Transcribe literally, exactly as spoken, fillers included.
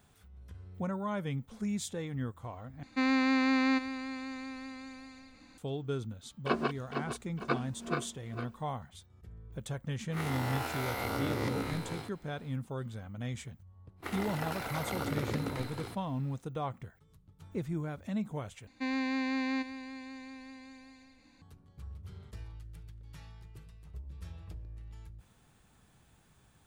When arriving, please stay in your car. Full business, but we are asking clients to stay in their cars. A technician will meet you at the vehicle and take your pet in for examination. You will have a consultation over the phone with the doctor. If you have any questions,